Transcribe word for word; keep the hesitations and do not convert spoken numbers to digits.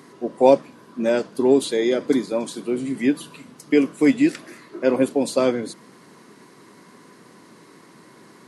o C O P, né, trouxe aí à prisão esses dois indivíduos que, pelo que foi dito, eram responsáveis